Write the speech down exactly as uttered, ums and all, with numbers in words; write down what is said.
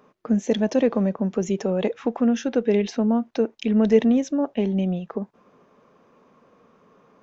Conservatore come compositore, fu conosciuto per il suo motto "Il modernismo è il nemico".